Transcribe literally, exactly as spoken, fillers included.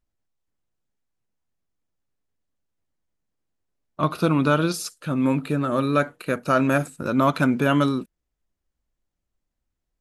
اكتر مدرس كان ممكن اقول لك بتاع الماث، لان هو كان بيعمل